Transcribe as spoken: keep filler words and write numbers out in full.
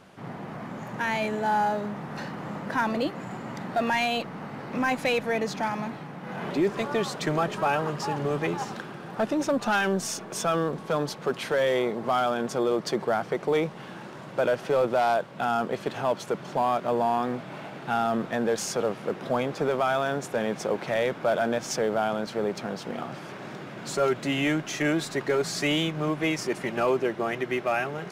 I love comedy, but my, my favorite is drama. Do you think there's too much violence in movies? I think sometimes some films portray violence a little too graphically, but I feel that um, if it helps the plot along um, and there's sort of a point to the violence, then it's okay, but unnecessary violence really turns me off. So do you choose to go see movies if you know they're going to be violent?